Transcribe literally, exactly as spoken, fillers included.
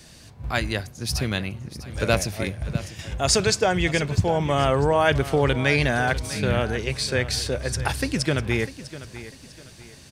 I, yeah, there's too many, but that's a few. Uh, so this time you're going to perform uh, right before the main act, uh, the X X. Uh, it's, I think it's going to be a